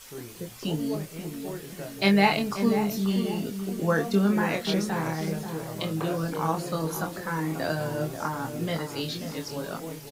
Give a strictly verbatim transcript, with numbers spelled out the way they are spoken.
fifteen. And that includes me work doing my exercise and doing also some kind of um, meditation as well.